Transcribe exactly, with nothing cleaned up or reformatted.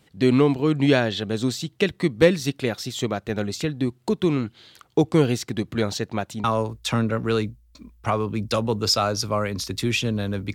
De nombreux nuages, mais aussi quelques belles éclaircies ce matin dans le ciel de Cotonou. Aucun risque de pluie en cette matinée. I'll turn to really probably doubled the size of our institution and have